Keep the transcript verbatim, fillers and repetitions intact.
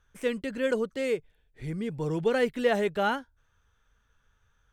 Centigrade होते हे मी बरोबर ऐकले आहे का?